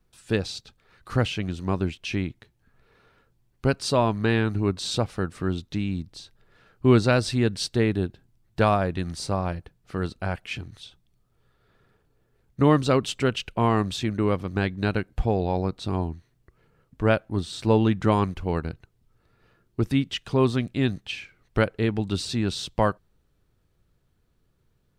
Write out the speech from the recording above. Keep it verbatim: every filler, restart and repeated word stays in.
fist, crushing his mother's cheek. Brett saw a man who had suffered for his deeds, who was, as he had stated, died inside for his actions. Norm's outstretched arm seemed to have a magnetic pull all its own. Brett was slowly drawn toward it. With each closing inch, Brett able to see a spark.